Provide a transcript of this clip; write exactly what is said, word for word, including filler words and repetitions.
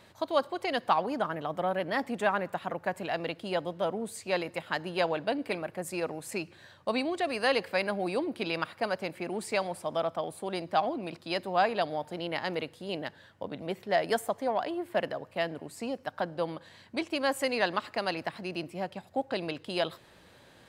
خطوة بوتين التعويض عن الأضرار الناتجة عن التحركات الأمريكية ضد روسيا الاتحادية والبنك المركزي الروسي، وبموجب ذلك فإنه يمكن لمحكمة في روسيا مصادرة أصول تعود ملكيتها إلى مواطنين أمريكيين، وبالمثل يستطيع أي فرد وكان روسي التقدم بالتماس إلى المحكمة لتحديد انتهاك حقوق الملكية